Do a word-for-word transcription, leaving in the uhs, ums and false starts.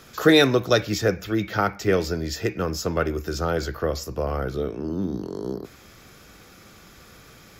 Crayon looked like he's had three cocktails and he's hitting on somebody with his eyes across the bar. So, mm.